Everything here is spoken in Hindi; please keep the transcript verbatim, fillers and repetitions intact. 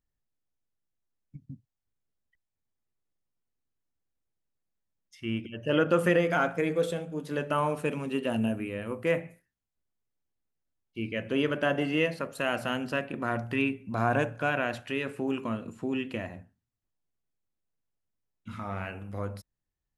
ठीक है, चलो तो फिर एक आखिरी क्वेश्चन पूछ लेता हूँ, फिर मुझे जाना भी है। ओके। ठीक है, तो ये बता दीजिए सबसे आसान सा कि भारतीय भारत का राष्ट्रीय फूल कौन फूल क्या है? हाँ बहुत।